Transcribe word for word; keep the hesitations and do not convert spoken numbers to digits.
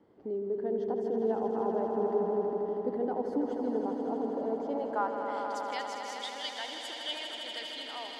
nehmen. Wir können stationär auch arbeiten mit den Hunden. Wir können auch Suchspiele machen, auch im äh, Kindergarten. Das Pferd ist ein bisschen schwierig dahin zu bringen und der Delfin auch.